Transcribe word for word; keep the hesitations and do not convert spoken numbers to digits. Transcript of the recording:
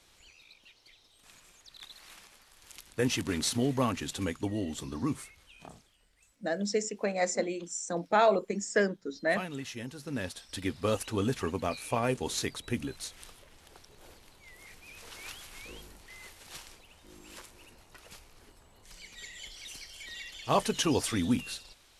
Then she brings small branches to make the walls and the roof. Não sei se conhece ali em São Paulo, tem Santos, né? Finally, she enters the nest to give birth to a litter of about five or six piglets. After two or three weeks,